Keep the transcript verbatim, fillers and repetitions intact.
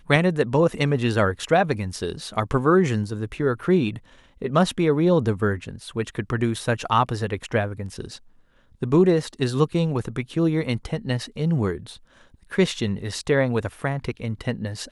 Granted that both images are extravagances, are perversions of the pure creed, it must be a real divergence which could produce such opposite extravagances. The Buddhist is looking with a peculiar intentness inwards. The Christian is staring with a frantic intentness